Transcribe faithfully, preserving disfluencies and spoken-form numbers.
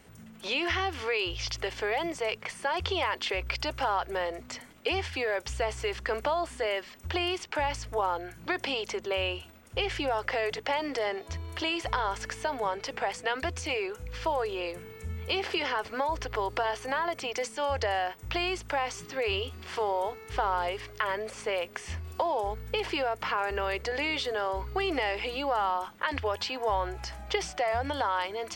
You have reached the Forensic Psychiatric Department. If you're obsessive-compulsive, please press one repeatedly. If you are codependent, please ask someone to press number two for you. If you have multiple personality disorder, please press three, four, five, and six. Or, if you are paranoid delusional, we know who you are and what you want. Just stay on the line until